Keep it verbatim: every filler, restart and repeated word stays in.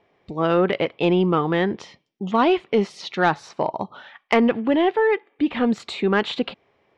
explode at any moment. Life is stressful, and whenever it becomes too much to